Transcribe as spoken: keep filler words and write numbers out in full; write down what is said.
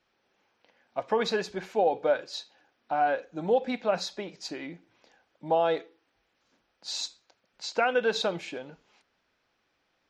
I've probably said this before, but uh, the more people I speak to, my st- standard assumption